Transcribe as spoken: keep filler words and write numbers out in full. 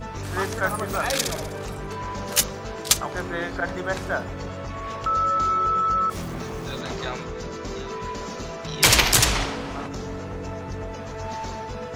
press card দিবা আমাকে press card দিবে একটা